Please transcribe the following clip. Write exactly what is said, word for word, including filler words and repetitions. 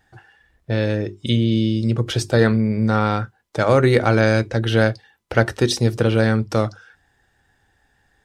i nie poprzestają na teorii, ale także praktycznie wdrażają to